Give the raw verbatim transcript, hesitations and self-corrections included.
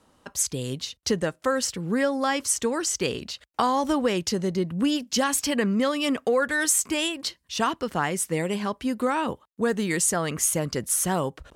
stage to the first real-life store stage, all the way to the did we just hit a million orders stage. Shopify's there to help you grow. Whether you're selling scented soap